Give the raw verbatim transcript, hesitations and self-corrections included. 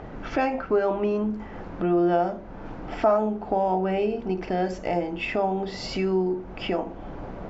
Frank Wilmin Brewer, Fang Kuo Wei Nicholas and Cheong Siew Keong.